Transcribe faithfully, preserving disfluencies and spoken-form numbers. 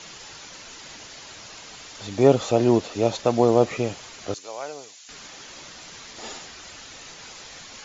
Сбер салют я с тобой вообще разговариваю